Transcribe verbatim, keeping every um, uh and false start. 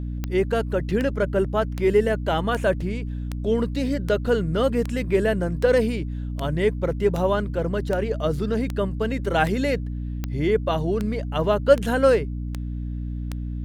एका कठीण प्रकल्पात केलेल्या कामासाठी कोणतीही दखल न घेतली गेल्यानंतरही अनेक प्रतिभावान कर्मचारी अजूनही कंपनीत राहिलेत हे पाहून मी अवाकच झालोय.